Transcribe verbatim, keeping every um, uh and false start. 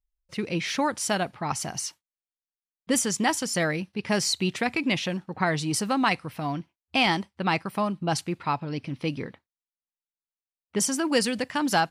through a short setup process. This is necessary because speech recognition requires use of a microphone, and the microphone must be properly configured. This is the wizard that comes up